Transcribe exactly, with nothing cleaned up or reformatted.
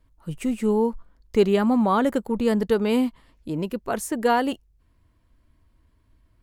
அய்யய்யோ தெரியாம மாலுக்கு கூட்டியாந்துட்டமே, இன்னிக்கு பர்ஸ் காலி.